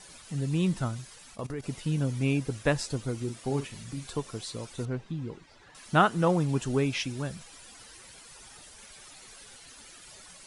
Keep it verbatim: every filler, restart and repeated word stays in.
In the meantime, Abricotina made the best of her good fortune, betook herself to her heels, not knowing which way she went.